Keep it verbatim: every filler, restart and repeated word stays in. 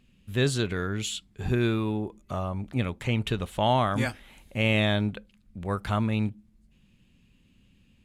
visitors who, um, you know, came to the farm yeah. and were coming